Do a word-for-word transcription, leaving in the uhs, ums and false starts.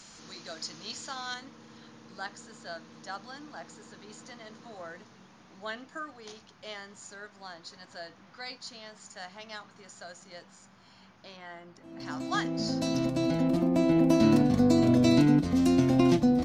We go to Nissan, Lexus of Dublin, Lexus of Easton, and Ford, one per week, and serve lunch. And it's a great chance to hang out with the associates and have lunch.